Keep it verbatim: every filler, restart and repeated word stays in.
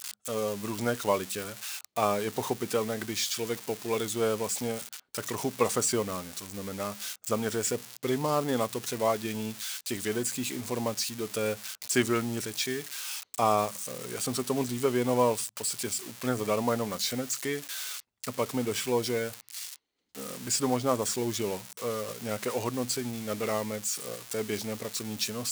v různé kvalitě a je pochopitelné, když člověk popularizuje vlastně tak trochu profesionálně. To znamená, zaměřuje se primárně na to převádění těch vědeckých informací do té civilní řeči. A já jsem se tomu dříve věnoval v podstatě úplně zadarmo, jenom nadšenecky. A pak mi došlo, že by si to možná zasloužilo nějaké ohodnocení nad rámec té běžné pracovní činnosti.